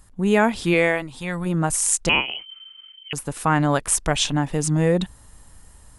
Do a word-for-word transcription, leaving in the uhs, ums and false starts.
We are here, and here we must stay, was the final expression of his mood.